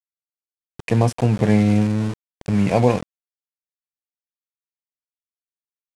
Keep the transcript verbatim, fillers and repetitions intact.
¿Qué más compré? Ah, bueno,